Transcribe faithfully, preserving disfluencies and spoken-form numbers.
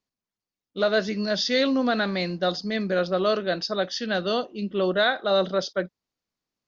La designació i el nomenament dels membres de l'òrgan seleccionador inclourà la dels respectius